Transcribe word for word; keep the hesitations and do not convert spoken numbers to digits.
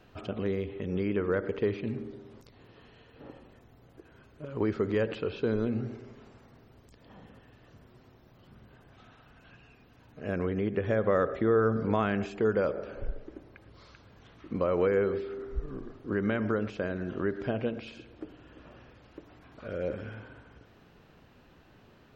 Constantly in need of repetition. Uh, we forget so soon. And we need to have our pure mind stirred up by way of remembrance and repentance uh,